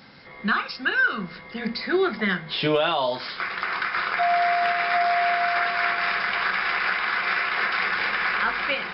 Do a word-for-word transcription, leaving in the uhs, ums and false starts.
Nice move. There are two of them. Two L's. I'll spin.